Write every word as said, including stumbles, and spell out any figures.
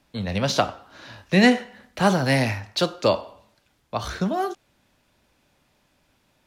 になりました。でね、ただね、ちょっと、まあ、不満